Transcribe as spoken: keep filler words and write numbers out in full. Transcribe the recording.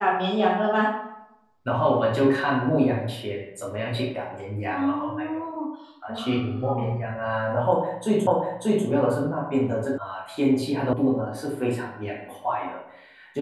赶绵羊了吗？然后我们就看牧羊犬怎么样去赶绵羊，然后还有哦，啊去哇摸绵羊啊，然后最最主要的是那边的这个啊天气它的度呢是非常凉快的，